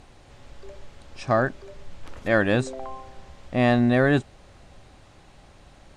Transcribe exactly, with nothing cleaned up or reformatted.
chart. There it is. And there it is.